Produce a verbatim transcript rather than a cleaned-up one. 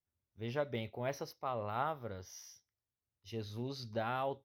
Veja bem, com essas palavras, Jesus dá